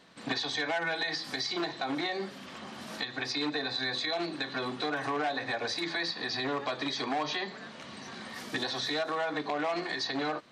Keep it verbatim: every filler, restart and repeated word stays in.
De Sociedad Rurales Vecinas también, el presidente de la Asociación de Productores Rurales de Arrecifes, el señor Patricio Molle. De la Sociedad Rural de Colón, el señor